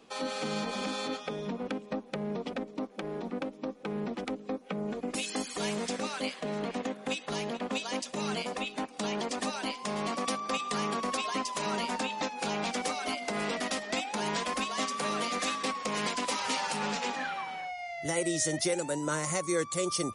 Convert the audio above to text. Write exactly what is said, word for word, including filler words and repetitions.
Ladies and gentlemen, may I have your attention